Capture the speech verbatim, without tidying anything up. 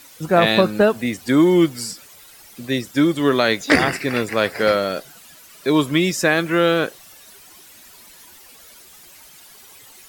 Just got and fucked up. These dudes, these dudes were like asking us like, uh, it was me, Sandra,